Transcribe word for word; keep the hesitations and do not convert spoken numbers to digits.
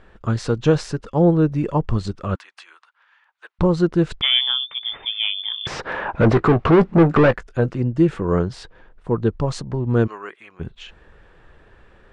I suggested only the opposite attitude, the positive and the complete neglect and indifference for the possible memory image.